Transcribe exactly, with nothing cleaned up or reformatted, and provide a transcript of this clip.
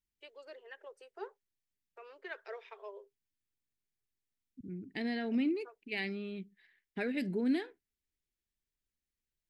في جزر هناك لطيفة، فممكن ابقى اروحها. اه. م، انا لو منك طب. يعني هروح الجونة.